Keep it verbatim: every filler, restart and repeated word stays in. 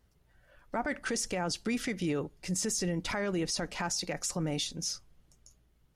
Robert Christgau's brief review consisted entirely of sarcastic exclamations.